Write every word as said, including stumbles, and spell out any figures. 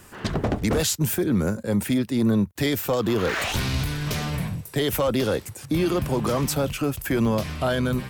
Die besten Filme empfiehlt Ihnen T V Direkt. T V Direkt, Ihre Programmzeitschrift für nur einen